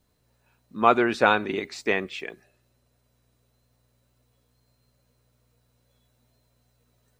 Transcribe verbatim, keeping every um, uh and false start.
Mothers on the extension.